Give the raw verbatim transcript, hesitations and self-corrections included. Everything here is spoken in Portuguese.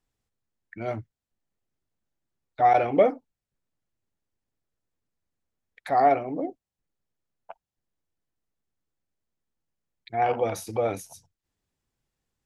É. Caramba, caramba. Ah, eu gosto, gosto.